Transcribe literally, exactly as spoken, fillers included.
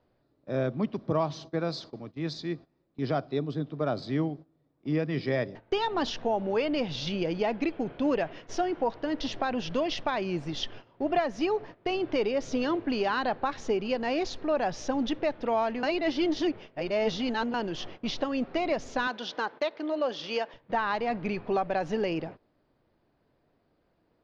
é, muito prósperas, como disse, que já temos entre o Brasil e a Nigéria. Temas como energia e agricultura são importantes para os dois países. O Brasil tem interesse em ampliar a parceria na exploração de petróleo. A Ireginanos estão interessados na tecnologia da área agrícola brasileira.